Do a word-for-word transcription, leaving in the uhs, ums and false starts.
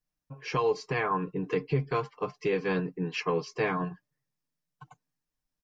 Charlestown in the kickoff of the event in Charlestown.